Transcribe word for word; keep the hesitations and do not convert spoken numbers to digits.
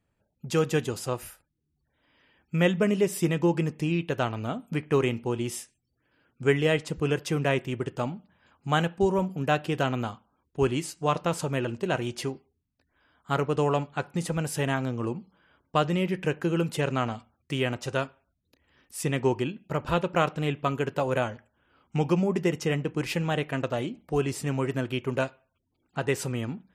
Jojo Joseph. മെൽബണിലെ സിനഗോഗിന് തീയിട്ടതാണെന്ന് Victorian police. വെള്ളിയാഴ്ച പുലർച്ചെയുണ്ടായ തീപിടുത്തം മനഃപൂർവ്വം ഉണ്ടാക്കിയതാണെന്ന് പോലീസ് വാർത്താസമ്മേളനത്തിൽ അറിയിച്ചു. അറുപതോളം അഗ്നിശമന സേനാംഗങ്ങളും പതിനേഴ് ട്രക്കുകളും ചേർന്നാണ് തീയണച്ചത്. സിനഗോഗിൽ പ്രഭാത പ്രാർത്ഥനയിൽ പങ്കെടുത്ത ഒരാൾ മുഖംമൂടി ധരിച്ച രണ്ട് പുരുഷന്മാരെ കണ്ടതായി പോലീസിന് മൊഴി നൽകിയിട്ടുണ്ട്. അതേസമയം